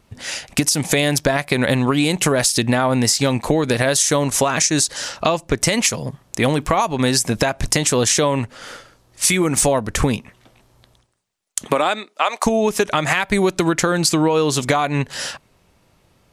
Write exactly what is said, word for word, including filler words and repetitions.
get some fans back and, and reinterested now in this young core that has shown flashes of potential. The only problem is that that potential is shown few and far between. But I'm I'm cool with it. I'm happy with the returns the Royals have gotten.